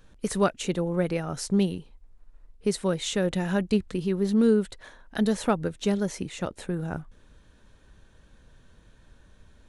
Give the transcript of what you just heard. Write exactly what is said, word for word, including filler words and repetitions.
It's what she'd already asked me. His voice showed her how deeply he was moved, and a throb of jealousy shot through her.